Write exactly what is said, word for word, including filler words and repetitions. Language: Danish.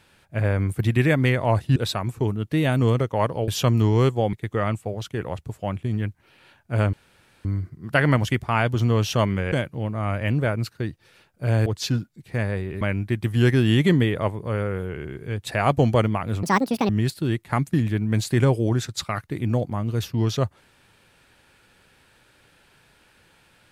Øhm, fordi det der med at hive af samfundet, det er noget, der godt og som noget, hvor man kan gøre en forskel også på frontlinjen. Øhm, der kan man måske pege på sådan noget som øh, under anden verdenskrig. Øh, over tid kan man, det, det virkede ikke med at øh, terrorbombardementet, som sådan, Tyskland mistede ikke kampviljen, men stille og roligt så trak det enormt mange ressourcer